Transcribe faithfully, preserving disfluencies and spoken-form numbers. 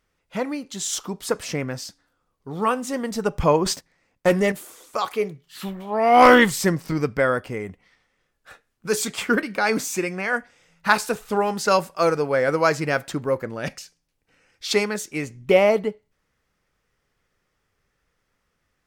Henry just scoops up Sheamus, runs him into the post, and then fucking drives him through the barricade. The security guy who's sitting there has to throw himself out of the way. Otherwise, he'd have two broken legs. Sheamus is dead.